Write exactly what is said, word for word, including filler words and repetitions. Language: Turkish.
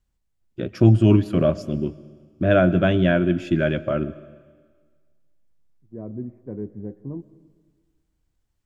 Ya çok zor bir soru aslında bu. Herhalde ben yerde bir şeyler yapardım. Yerde bir şeyler yapacaksın ama.